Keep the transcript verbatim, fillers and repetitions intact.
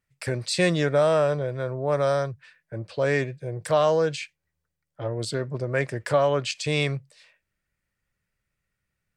continued on and then went on and played in college. I was able to make a college team.